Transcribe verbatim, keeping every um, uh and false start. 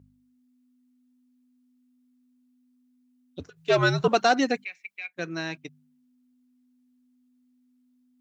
मतलब क्या मैंने तो बता दिया था कैसे क्या करना है कि